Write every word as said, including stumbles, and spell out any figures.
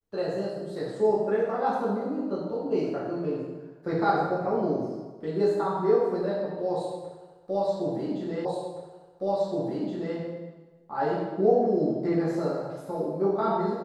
trezentos no sensor, o trem tá gastando mil e tanto todo mês, daquele mês. Falei, cara, vou comprar um novo. Peguei esse carro meu, foi na época pós, pós-Covid, né? Pós, pós-Covid, né? Aí, como teve essa questão, o meu carro mesmo